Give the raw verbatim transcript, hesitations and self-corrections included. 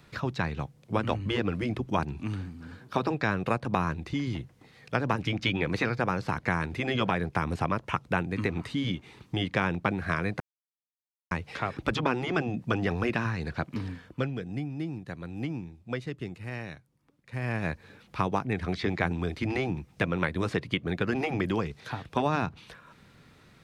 เข้าใจหรอกว่าดอกเบี้ยมันวิ่งทุกวันเขาต้องการรัฐบาลที่รัฐบาลจริงๆอ่ะไม่ใช่รัฐบาลรักษาการที่นโยบายต่างๆมันสามารถผลักดันได้เต็มที่มีการปัญหาในปัจจุบันนี้มันมันยังไม่ได้นะครับมันเหมือนนิ่งๆแต่มันนิ่งไม่ใช่เพียงแค่แค่ภาวะในทางเชิงการเมืองที่นิ่งแต่มันหมายถึงว่าเศรษฐกิจมันก็ต้องนิ่งไปด้วยเพราะว่า